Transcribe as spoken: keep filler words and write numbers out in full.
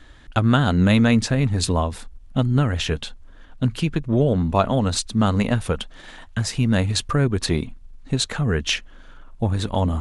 A man may maintain his love, and nourish it, and keep it warm by honest manly effort, as he may his probity, his courage, or his honour.